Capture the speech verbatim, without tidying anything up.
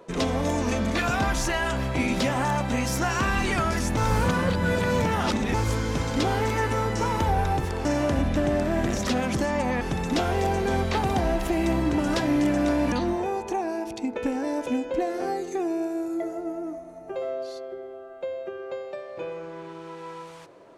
Улыбнешься, и я признаюсь, моя, моя любовь, это каждая моя любовь, и мое утро в тебя влюбляюсь.